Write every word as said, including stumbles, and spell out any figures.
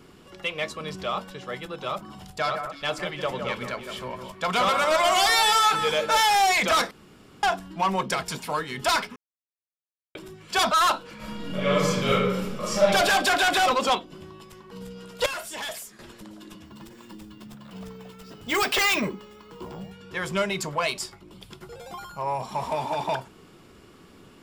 I think next one is duck, just regular duck. Duck. duck. Now it's gonna be double duck. Yeah, we double, sure. Double duck, double duck, double duck! You did it. Hey, duck! duck! One more duck to throw you. Duck! Jump! Ah! I know what to do. Jump, jump, jump, jump, jump! Double jump! Yes, yes! You are king! There is no need to wait. Oh, ho, ho, ho, ho.